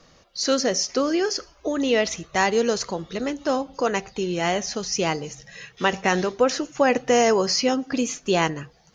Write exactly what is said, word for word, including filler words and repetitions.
Sus estudios universitarios los complementó con actividades sociales, marcado por su fuerte devoción cristiana.